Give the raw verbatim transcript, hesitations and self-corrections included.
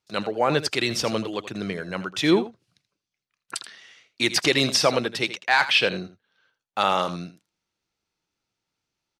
Number one, it's getting someone to look in the mirror. Number two, it's getting someone to take action um,